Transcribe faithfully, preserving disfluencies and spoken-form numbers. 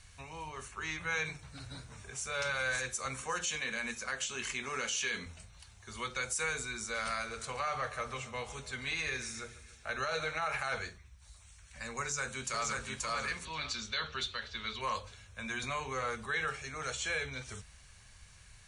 Oh, Freeman. It's uh, it's unfortunate, and it's actually Chilul Hashem, because what that says is uh, the Torah of HaKadosh Baruch Hu to me is I'd rather not have it. And what does that do to other people? That influences their perspective as well. And there's no uh, greater Chilul Hashem than to